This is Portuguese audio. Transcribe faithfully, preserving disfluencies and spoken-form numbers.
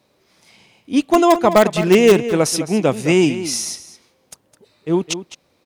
E quando eu acabar de ler pela segunda vez, eu